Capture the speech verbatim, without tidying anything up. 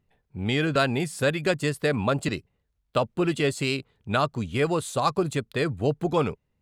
మీరు దాన్ని సరిగ్గా చేస్తే మంచిది. తప్పులు చేసి, నాకు ఏవో సాకులు చెప్తే ఒప్పుకోను.